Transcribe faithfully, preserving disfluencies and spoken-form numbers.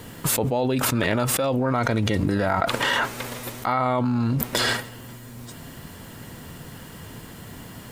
football leagues in the N F L. We're not going to get into that. Um,